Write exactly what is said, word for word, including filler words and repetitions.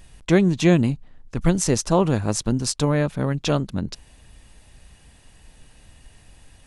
During the journey, the princess told her husband the story of her enchantment.